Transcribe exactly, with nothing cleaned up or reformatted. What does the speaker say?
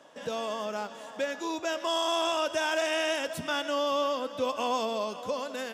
دارم بگو به مادرت منو دعا کنه.